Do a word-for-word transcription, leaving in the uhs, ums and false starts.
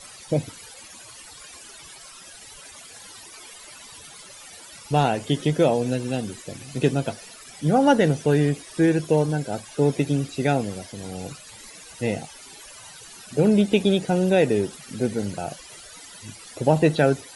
まあ、結局は同じなんですかね。だけどなんか、今までのそういうツールとなんか圧倒的に違うのが、その、ね、論理的に考える部分が飛ばせちゃう